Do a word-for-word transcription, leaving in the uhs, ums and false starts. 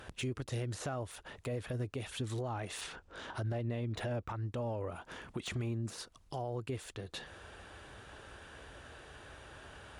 Jupiter himself gave her the gift of life, and they named her Pandora, which means all gifted.